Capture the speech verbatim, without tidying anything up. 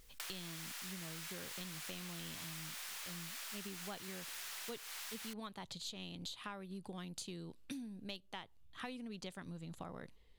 in, you know, your in the family, and and maybe what you're what if you want that to change, how are you going to make that, how are you going to be different moving forward?